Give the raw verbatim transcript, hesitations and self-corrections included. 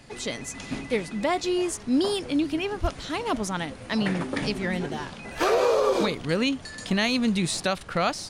options. There's veggies, meat, and you can even put pineapples on it. I mean, if you're into that. Wait, really? Can I even do stuffed crust?